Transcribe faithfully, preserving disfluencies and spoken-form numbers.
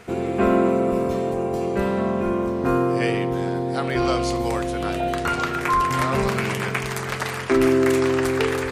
Amen. How many loves the Lord tonight? Hallelujah.